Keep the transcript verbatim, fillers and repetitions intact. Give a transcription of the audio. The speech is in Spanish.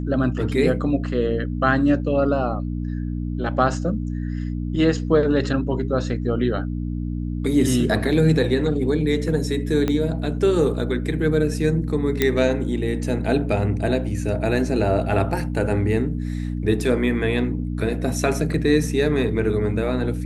La mantequilla Ok. como que baña toda la, la pasta y después le echan un poquito de aceite de oliva. Oye, sí, Y acá los italianos igual le echan aceite de oliva a todo, a cualquier preparación, como que van y le echan al pan, a la pizza, a la ensalada, a la pasta también. De hecho, a mí me habían, con estas salsas que te decía, me, me recomendaban a los